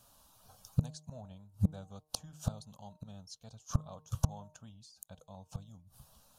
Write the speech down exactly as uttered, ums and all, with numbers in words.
Next morning, there were two thousand armed men scattered throughout the fallen trees at Al-Fayoum.